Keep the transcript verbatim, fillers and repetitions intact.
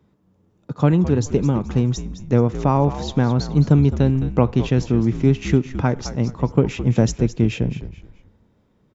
According to the statement of claims, there were foul smells, intermittent blockages to refuse chute pipes and cockroach infestation.